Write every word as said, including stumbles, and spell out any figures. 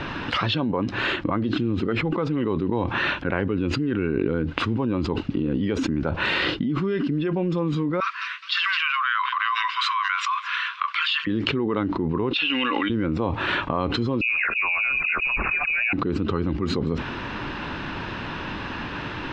다시 한번 왕기친 선수가 효과승을 거두고 라이벌전 승리를 두 번 연속 이겼습니다. 이후에 김재범 선수가 체중 조절에 어려움을 호소하면서 팔십일 킬로그램급으로 체중을 올리면서 두 선수 그래서 더 이상 볼 수 없었습니다.